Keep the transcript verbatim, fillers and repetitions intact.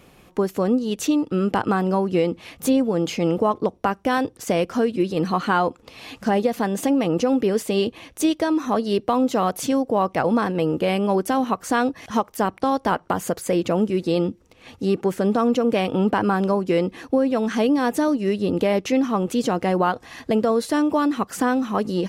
撥款二千五百萬澳元支援全國六百間社區語言學校。佢喺一份聲明中表示，資金可以幫助超過九萬名嘅澳洲學生學習多達八十四種語言。而撥款當中嘅五百萬澳元會用喺亞洲語言嘅專項資助計劃，令到相關學生可以